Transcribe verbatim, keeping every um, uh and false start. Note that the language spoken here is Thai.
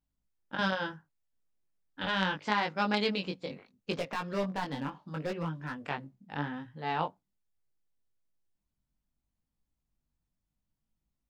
อา อา ใช่ ก็ไม่ได้มีกิจ กิจกรรมร่วมกันอะเนาะ มันก็อยู่ห่าง ๆ กัน อา แล้ว